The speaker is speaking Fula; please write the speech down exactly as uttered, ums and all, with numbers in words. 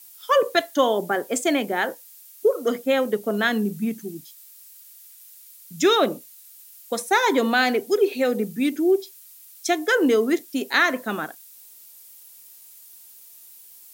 hol pettowobal e Sénégal ɓurɗo heewde ko nanni bituuji. Jooni ko Sadio Mané ɓuri heewde bituuji caggal nde o wirtii Henry Camara.